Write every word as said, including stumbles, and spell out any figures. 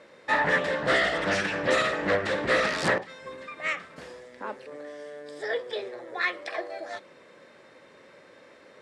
ครับซื้อกินวันจันทร์